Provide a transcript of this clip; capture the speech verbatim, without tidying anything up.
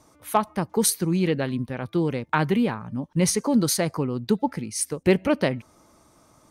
fatta costruire dall'imperatore Adriano nel secondo secolo dopo Cristo per proteggere